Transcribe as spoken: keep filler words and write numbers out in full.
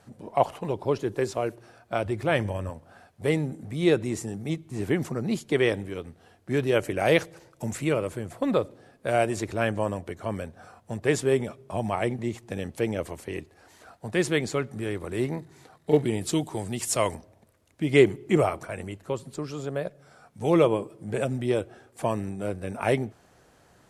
achthundert kostet deshalb äh, die Kleinwarnung. Wenn wir diesen, diese fünfhundert nicht gewähren würden, würde er vielleicht um vierhundert oder fünfhundert äh, diese Kleinwarnung bekommen. Und deswegen haben wir eigentlich den Empfänger verfehlt. Und deswegen sollten wir überlegen, ob wir in Zukunft nicht sagen, wir geben überhaupt keine Mietkostenzuschüsse mehr, wohl aber werden wir von äh, den Eigen